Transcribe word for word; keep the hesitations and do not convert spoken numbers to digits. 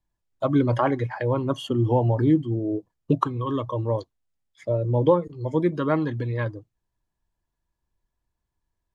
قبل ما تعالج الحيوان نفسه اللي هو مريض وممكن يقول لك أمراض. فالموضوع المفروض يبدأ بقى من البني آدم.